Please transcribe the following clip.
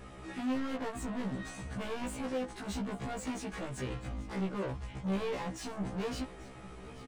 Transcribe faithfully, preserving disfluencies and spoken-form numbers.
디에이알 방송은 매일 새벽 두 시부터 세 시까지 그리고 매일 아침 네 시